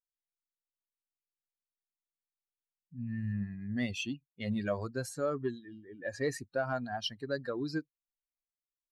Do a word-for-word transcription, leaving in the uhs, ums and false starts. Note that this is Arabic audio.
إمم، ماشي، يعني لو هو ده السبب ال ال الأساسي بتاعها إن عشان كده اتجوّزت